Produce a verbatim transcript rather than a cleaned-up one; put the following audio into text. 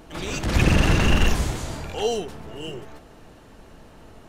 Me? Oh, oh.